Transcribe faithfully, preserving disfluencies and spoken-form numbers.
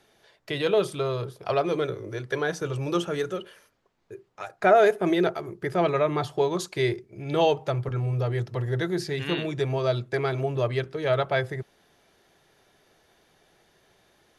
Que yo los, los, hablando, bueno, del tema ese de los mundos abiertos, a- cada vez también a- empiezo a valorar más juegos que no optan por el mundo abierto, porque creo que se hizo Mm, muy de moda el tema del mundo abierto y ahora parece que